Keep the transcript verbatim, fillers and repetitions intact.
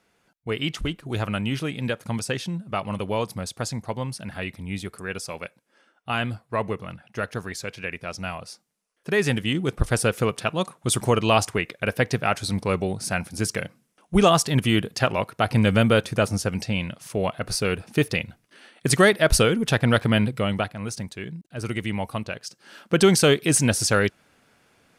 where each week we have an unusually in-depth conversation about one of the world's most pressing problems and how you can use your career to solve it. I'm Rob Wiblin, Director of Research at eighty thousand hours. Today's interview with Professor Philip Tetlock was recorded last week at Effective Altruism Global San Francisco. We last interviewed Tetlock back in November two thousand seventeen for episode fifteen. It's a great episode, which I can recommend going back and listening to, as it'll give you more context, but doing so isn't necessary.